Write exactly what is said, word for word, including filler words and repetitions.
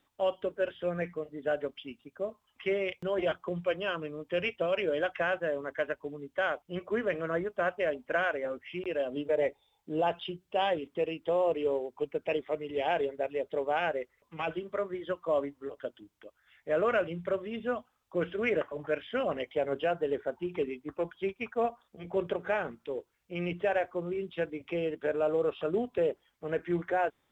otto persone con disagio psichico che noi accompagniamo in un territorio, e la casa è una casa comunità in cui vengono aiutate a entrare, a uscire, a vivere la città, il territorio, contattare i familiari, andarli a trovare, ma all'improvviso Covid blocca tutto. E allora all'improvviso costruire con persone che hanno già delle fatiche di tipo psichico un controcanto, iniziare a convincerli che per la loro salute non è più il caso